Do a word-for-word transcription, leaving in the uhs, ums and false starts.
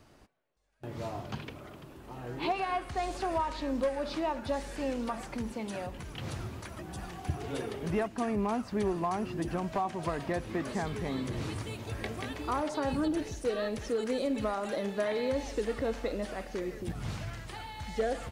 Oh my god. Hey guys, thanks for watching, but what you have just seen must continue. In the upcoming months, we will launch the jump off of our Get Fit campaign. Our five hundred students will be involved in various physical fitness activities. Just